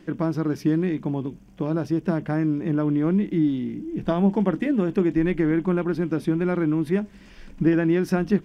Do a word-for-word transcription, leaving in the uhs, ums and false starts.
Panza recién, eh, como todas las siestas acá en, en la Unión, y estábamos compartiendo esto que tiene que ver con la presentación de la renuncia de Daniel Sánchez